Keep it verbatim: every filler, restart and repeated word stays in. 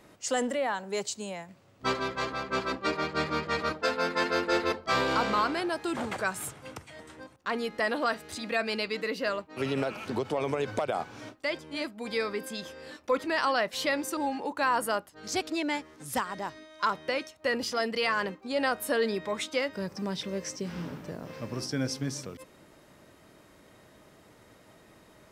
Šlendrián věčný je. A máme na to důkaz. Ani tenhle v Příbrami nevydržel. Vidím, jak Gottwald normálně padá. Teď je v Budějovicích. Pojďme ale všem sohům ukázat. Řekněme záda. A teď ten šlendrián je na celní poště. Jak to má člověk stihnout, jo? No prostě nesmysl.